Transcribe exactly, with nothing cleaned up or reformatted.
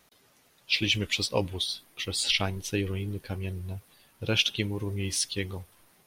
"Szliśmy przez obóz, przez szańce i ruiny kamienne, resztki muru miejskiego."